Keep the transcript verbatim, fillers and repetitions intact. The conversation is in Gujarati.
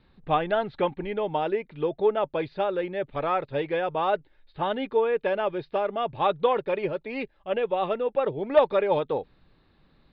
ફાઇનાન્સ કંપનીનો માલિક લોકોના પૈસા લઈને ફરાર થઈ ગયા બાદ સ્થાનિકોએ તેના વિસ્તારમાં ભાગદોડ કરી હતી અને વાહનો પર હુમલો કર્યો હતો.